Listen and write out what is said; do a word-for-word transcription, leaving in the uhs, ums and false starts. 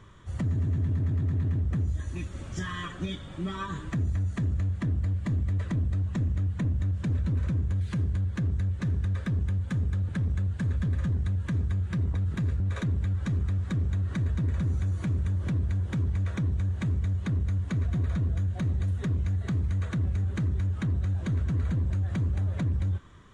Sakit mah.